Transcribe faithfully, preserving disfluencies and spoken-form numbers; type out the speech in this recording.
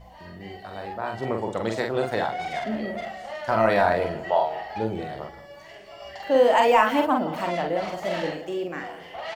มีอะไรบ้างซึ่งมันคงจะไม่ใช่เรื่องขยะอย่างเงี้ยทางอารยาเองมองเรื่องนี้ยังไงบ้างครับคืออารยาให้ความสำคัญกับเรื่อง sustainability มา